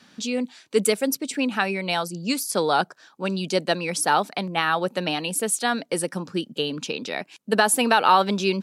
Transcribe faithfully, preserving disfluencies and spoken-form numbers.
June, the difference between how your nails used to look when you did them yourself and now with the Mani system is a complete game changer. The best thing about Olive and June